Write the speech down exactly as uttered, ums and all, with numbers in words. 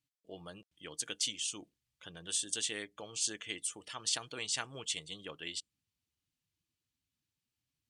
我们有这个技术，可能就是这些公司可以出他们相对应下目前已经有的一些